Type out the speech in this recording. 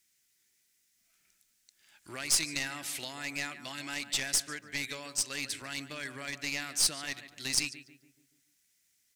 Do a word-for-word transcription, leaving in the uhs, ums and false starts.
Racing now, flying out, my mate Jasper at big odds, leads Rainbow Road the outside, Lizzie.